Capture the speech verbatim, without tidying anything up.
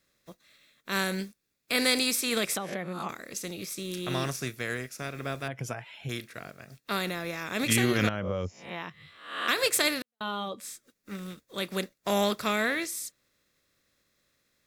Um, and then you see like self-driving cars, and you see. I'm honestly very excited about that because I hate driving. Oh, I know. Yeah, I'm excited. You and about, I both. Yeah, I'm excited about like when all cars